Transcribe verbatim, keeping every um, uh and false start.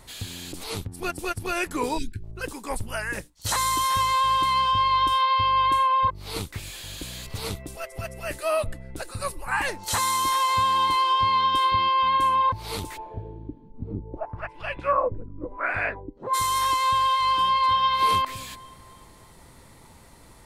Spray, spray, spray, coke! La coke en spray! Spray, spray, spray, coke! La coke en spray! Spray, spray, spray, coke! La coke en spray!